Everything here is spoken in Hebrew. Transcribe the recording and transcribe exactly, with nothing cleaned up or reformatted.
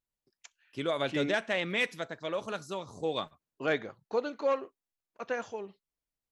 כאילו, אבל כי... אתה יודע את האמת, ואתה כבר לא יכול לחזור אחורה. רגע, קודם כל, אתה יכול.